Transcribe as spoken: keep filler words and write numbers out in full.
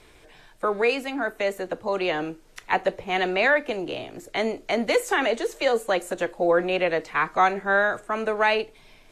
for raising her fist at the podium at the Pan American Games. And, and this time it just feels like such a coordinated attack on her from the right.